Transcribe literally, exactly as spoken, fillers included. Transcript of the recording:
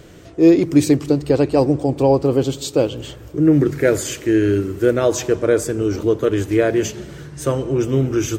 E por isso é importante que haja aqui algum controle através das testagens. O número de casos que, de análises que aparecem nos relatórios diários são os números